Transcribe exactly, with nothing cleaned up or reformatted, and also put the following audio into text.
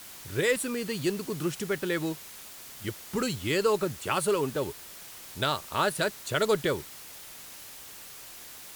Race మీద ఎందుకు దృష్టి పెట్టలేవు? ఎప్పుడూ ఏదో ఒక ధ్యాసలో ఉంటావు. నా ఆశ చెడగొట్టావు.